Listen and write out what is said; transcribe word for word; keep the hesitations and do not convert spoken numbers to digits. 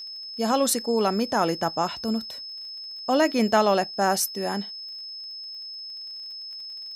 ja halusi kuulla, mitä oli tapahtunut. Olegin talolle päästyään